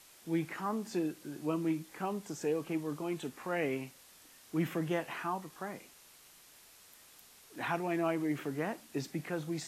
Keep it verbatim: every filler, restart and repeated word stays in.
we come to, when we come to say, okay, we're going to pray, we forget how to pray. How do I know we forget? It's because we